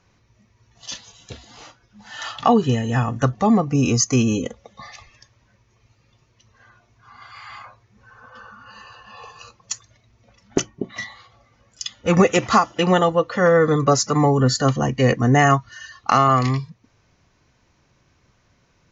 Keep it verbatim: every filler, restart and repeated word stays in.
Oh yeah, y'all, the bumblebee is dead. It went, it popped, it went over a curve and bust the motor, stuff like that. But now, um,